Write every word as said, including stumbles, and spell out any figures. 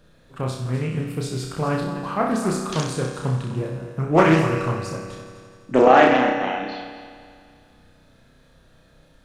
across many Infosys clients. How does this concept come together? And what is the concept? The Live Enterprise.